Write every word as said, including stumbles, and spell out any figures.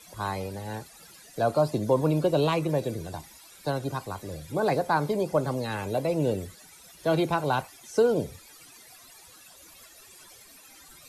ไทยนะฮะแล้วก็สินบนพวกนี้ก็จะไล่ขึ้นไปจนถึงระดับเจ้าหน้าที่ภาครัฐเลยเมื่อไหร่ก็ตามที่มีคนทำงานแล้วได้เงินเจ้าหน้าที่ภาครัฐซึ่ง